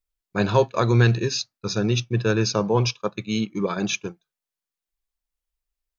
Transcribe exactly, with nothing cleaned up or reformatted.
Mein Hauptargument ist, dass er nicht mit der Lissabon-Strategie übereinstimmt.